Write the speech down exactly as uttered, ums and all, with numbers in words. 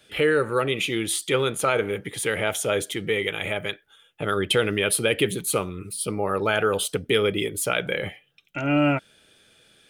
pair of running shoes still inside of it because they're half size too big, and I haven't haven't returned them yet. So that gives it some some more lateral stability inside there. Uh,